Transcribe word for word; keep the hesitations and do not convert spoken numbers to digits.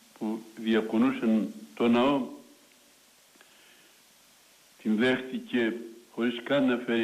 που διακονούσαν το ναό, την δέχτηκε χωρίς καν να φέρει